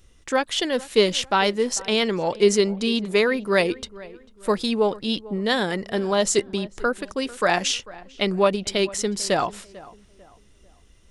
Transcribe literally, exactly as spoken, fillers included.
Destruction of fish by this animal is indeed very great, for he will eat none unless it be perfectly fresh, and what he takes himself.